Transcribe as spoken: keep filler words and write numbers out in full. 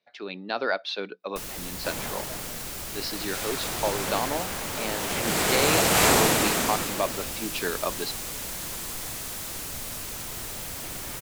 to another episode of Opinion Central. This is your host, Paul O'Donnell, and today we'll be talking about the future of this